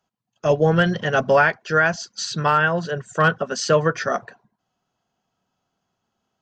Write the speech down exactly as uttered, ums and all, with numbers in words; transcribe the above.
A woman in a black dress smiles in front of a silver truck.